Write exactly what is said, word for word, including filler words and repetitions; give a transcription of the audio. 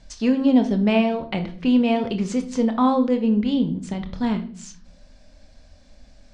Union of the male and female exists in all living beings and plants.